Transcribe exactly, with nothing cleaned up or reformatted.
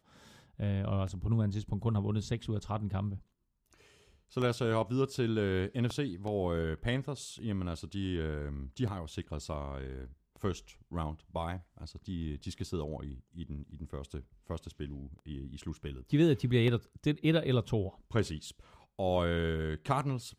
øh, og altså på nuværende tidspunkt kun har vundet seks ud af tretten kampe. Så lad os hoppe videre til øh, N F C, hvor øh, Panthers, jamen altså, de, øh, de har jo sikret sig øh, first round bye. Altså, de, de skal sidde over i, i den, i den første, første spiluge i, i slutspillet. De ved, at de bliver etter, etter eller toer. Præcis. Og øh, Cardinals,